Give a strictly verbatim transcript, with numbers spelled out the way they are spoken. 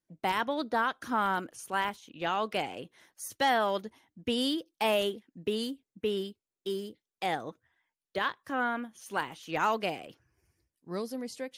babbel.com slash y'all gay, spelled B A B B E L dot com slash y'all gay. Rules and restrictions